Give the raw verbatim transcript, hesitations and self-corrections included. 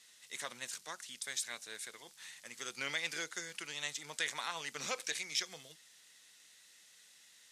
Ik had hem net gepakt, hier twee straten verderop. En ik wil het nummer indrukken toen er ineens iemand tegen me aanliep. En hup, daar ging hij zo mijn mond.